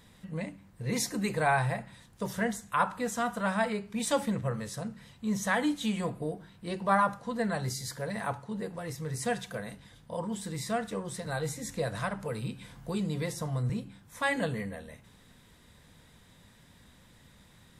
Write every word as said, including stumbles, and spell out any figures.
में रिस्क दिख रहा है। तो फ्रेंड्स, आपके साथ रहा एक पीस ऑफ इंफॉर्मेशन। इन सारी चीजों को एक बार आप खुद एनालिसिस करें, आप खुद एक बार इसमें रिसर्च करें और उस रिसर्च और उस एनालिसिस के आधार पर ही कोई निवेश संबंधी फाइनल निर्णय लें।